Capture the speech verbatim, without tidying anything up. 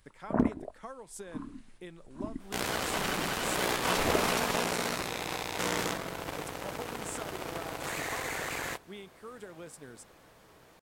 The comedy at the Carlson in lovely. It's always sunny around. We encourage our listeners